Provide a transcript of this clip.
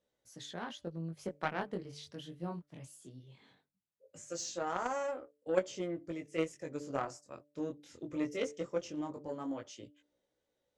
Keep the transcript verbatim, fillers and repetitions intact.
США, чтобы мы все порадовались, что живем в России? США очень полицейское государство. Тут у полицейских очень много полномочий.